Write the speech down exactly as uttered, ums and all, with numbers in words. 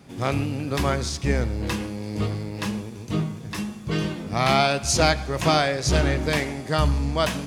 under my skin. I'd sacrifice anything, come what